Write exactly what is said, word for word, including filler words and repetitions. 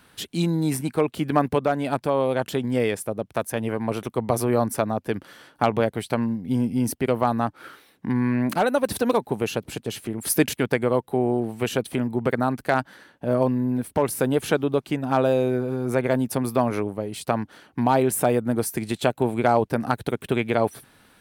inni z Nicole Kidman podani, a to raczej nie jest adaptacja, nie wiem, może tylko bazująca na tym, albo jakoś tam in, inspirowana. Ale nawet w tym roku wyszedł przecież film. W styczniu tego roku wyszedł film Gubernantka. On w Polsce nie wszedł do kin, ale za granicą zdążył wejść. Tam Milesa, jednego z tych dzieciaków, grał ten aktor, który grał w